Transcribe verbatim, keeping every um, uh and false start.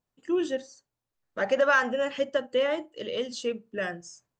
كلوجرز. بعد كده بقى عندنا الحتة بتاعت ال L shape plants.